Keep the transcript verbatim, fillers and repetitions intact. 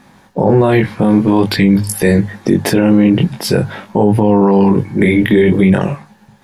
Online fan voting then determined the overall league winner.